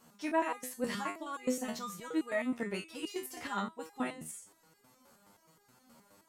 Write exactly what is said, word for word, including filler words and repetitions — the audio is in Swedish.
Gear bags with high-quality essentials you'll be wearing for vacations to come with Quince.